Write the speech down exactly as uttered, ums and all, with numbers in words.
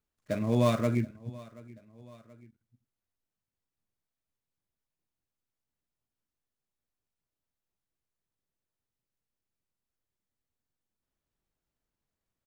كان هو الراجل.